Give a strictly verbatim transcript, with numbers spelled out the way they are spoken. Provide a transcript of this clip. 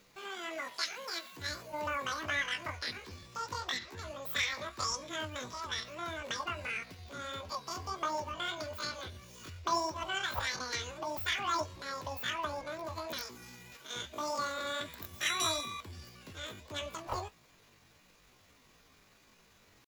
màu trắng nha. Đấy, Lulo bảy ba bản màu trắng. Cái cái bản này mình xài nó tiện hơn là cái bản bảy ba một. À, cái cái cái bi của nó anh em xem nè. Bi của nó là xài nặng bi sáu ly. Đây bi sáu ly nó như thế này. À, bi uh, sáu ly. À, năm chấm chín.